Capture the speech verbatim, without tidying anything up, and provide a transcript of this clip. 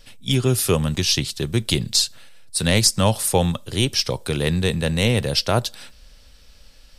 ihre Firmengeschichte beginnt. Zunächst noch vom Rebstock-Gelände in der Nähe der Stadt.